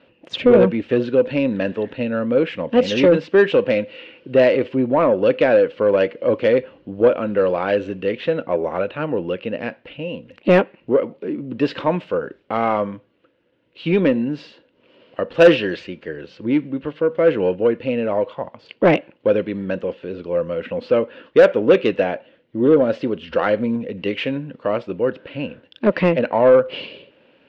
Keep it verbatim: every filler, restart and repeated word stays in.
It's true. Whether it be physical pain, mental pain, or emotional pain, That's or true. even spiritual pain, that if we want to look at it for like, okay, what underlies addiction, a lot of time we're looking at pain. Yep. We're, discomfort. Um, humans are pleasure seekers. We we prefer pleasure. We'll avoid pain at all costs. Right. Whether it be mental, physical, or emotional. So we have to look at that. You really want to see what's driving addiction across the board. It's pain. Okay. And our